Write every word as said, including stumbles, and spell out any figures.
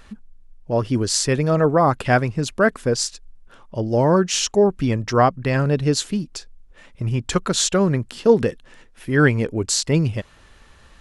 While he was sitting on a rock having his breakfast, a large scorpion dropped down at his feet, and he took a stone and killed it, fearing it would sting him.